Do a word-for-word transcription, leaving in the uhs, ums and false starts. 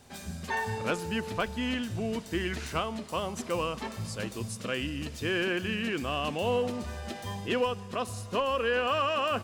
Разбив факель, бутыль шампанского, сойдут строители на мол. И вот просторы